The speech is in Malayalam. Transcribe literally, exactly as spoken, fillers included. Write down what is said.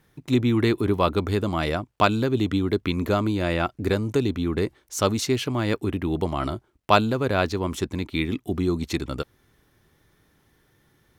അരാമിക് ലിപിയുടെ ഒരു വകഭേദമായ പല്ലവ ലിപിയുടെ പിൻഗാമിയായ ഗ്രന്ഥ ലിപിയുടെ സവിശേഷമായ ഒരു രൂപമാണ് പല്ലവ രാജവംശത്തിന് കീഴിൽ ഉപയോഗിച്ചിരുന്നത്.